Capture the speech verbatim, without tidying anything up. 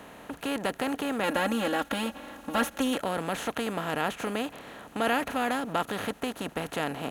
کہ دکن کے میدانی علاقے وسطی اور مشرقی مہاراشٹر میں مراٹھواڑہ باقی خطے کی پہچان ہے۔